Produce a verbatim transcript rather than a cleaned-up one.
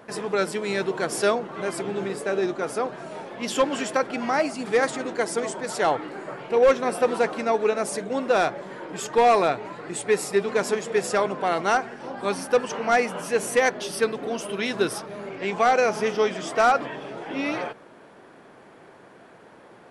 No Brasil em educação, né, segundo o Ministério da Educação, e somos o estado que mais investe em educação especial. Então hoje nós estamos aqui inaugurando a segunda escola de educação especial no Paraná. Nós estamos com mais dezessete sendo construídas em várias regiões do estado e